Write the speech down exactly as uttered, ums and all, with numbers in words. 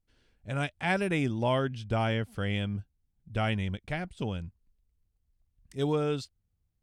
And I added a large diaphragm dynamic capsule in. It was